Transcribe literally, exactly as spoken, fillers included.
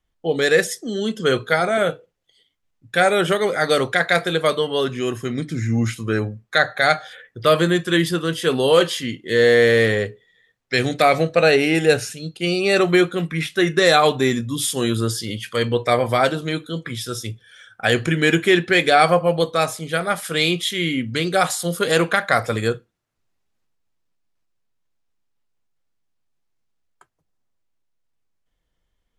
Pô, merece muito, velho. O cara. O cara joga. Agora, o Kaká ter levado uma bola de ouro foi muito justo, velho. O Kaká. Eu tava vendo a entrevista do Ancelotti. é, Perguntavam pra ele, assim, quem era o meio-campista ideal dele, dos sonhos, assim. Tipo, aí botava vários meio-campistas, assim. Aí o primeiro que ele pegava pra botar, assim, já na frente, bem garçom, foi- era o Kaká, tá ligado?